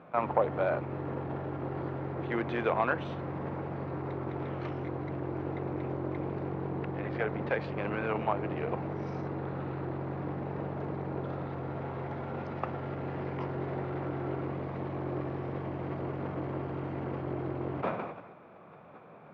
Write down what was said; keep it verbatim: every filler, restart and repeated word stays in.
Sound quite bad. If you would do the honors. And he's got to be texting in the middle of my video.